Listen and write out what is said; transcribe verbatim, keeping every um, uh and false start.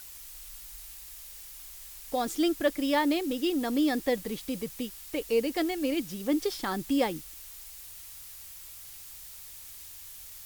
Counselling प्रक्रिया ने मिगी नमीं अंतर्दृश्टि दित्ती ते एह्दे कन्नै मेरे जीवन च शांति आई।